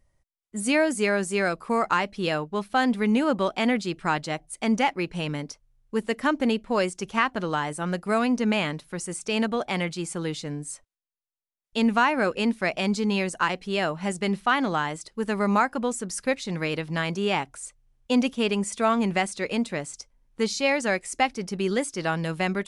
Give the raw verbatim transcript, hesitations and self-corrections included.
zero zero zero Core I P O will fund renewable energy projects and debt repayment, with the company poised to capitalize on the growing demand for sustainable energy solutions. Enviro Infra Engineers I P O has been finalized with a remarkable subscription rate of ninety x, indicating strong investor interest. The shares are expected to be listed on November